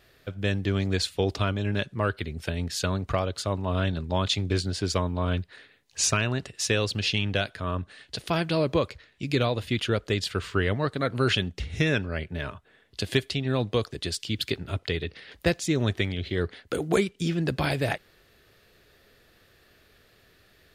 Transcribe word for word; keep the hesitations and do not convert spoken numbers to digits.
I've been doing this full-time internet marketing thing, selling products online and launching businesses online. silent sales machine dot com. It's a five dollar book. You get all the future updates for free. I'm working on version ten right now. It's a fifteen-year-old book that just keeps getting updated. That's the only thing you hear. But wait even to buy that.